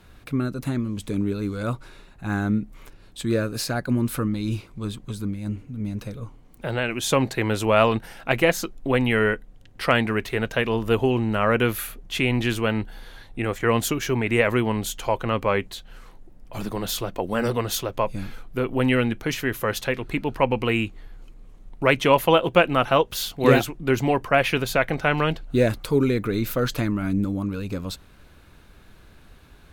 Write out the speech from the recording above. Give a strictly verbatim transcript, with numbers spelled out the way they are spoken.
came in at the time and was doing really well. Um, so yeah, the second one for me was, was the main the main title. And then it was some team as well. And I guess when you're trying to retain a title, the whole narrative changes when, you know, if you're on social media, everyone's talking about, are they going to slip up? When are they going to slip up? Yeah. The, when you're in the push for your first title, people probably write you off a little bit, and that helps. Whereas yeah. there's more pressure the second time round. Yeah, totally agree. First time round, no one really gave us